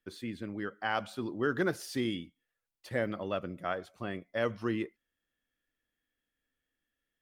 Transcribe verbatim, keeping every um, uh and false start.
the season. We're absolutely, we're going to see ten, eleven guys playing every